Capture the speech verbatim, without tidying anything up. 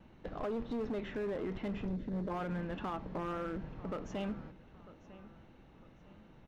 All you have to do is make sure that your tension from the bottom and the top are about the same.